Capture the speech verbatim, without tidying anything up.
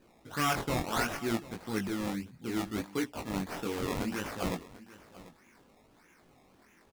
Cross all last week before doing the weekly quick points, so we just have